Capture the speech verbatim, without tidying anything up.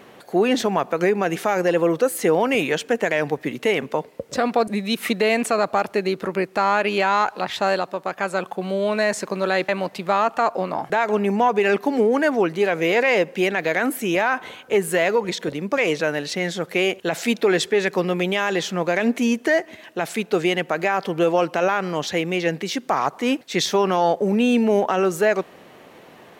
Qui insomma prima di fare delle valutazioni io aspetterei un po' più di tempo. C'è un po' di diffidenza da parte dei proprietari a lasciare la propria casa al comune, secondo lei è motivata o no? Dare un immobile al comune vuol dire avere piena garanzia e zero rischio di impresa, nel senso che l'affitto e le spese condominiali sono garantite, l'affitto viene pagato due volte all'anno, sei mesi anticipati, ci sono un I M U allo zero